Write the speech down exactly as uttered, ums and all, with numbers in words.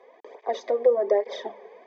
А что было дальше?